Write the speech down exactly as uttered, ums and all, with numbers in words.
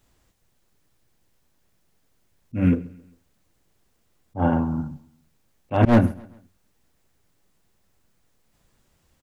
음, 아, 나는,